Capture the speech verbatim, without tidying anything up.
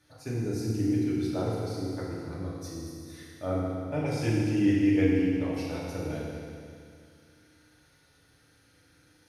Aktien, das sind die mittel- bis langfristigen Kapitalmarktzinsen. Ähm, ja, das sind die die Renditen auf Staatsanleihen.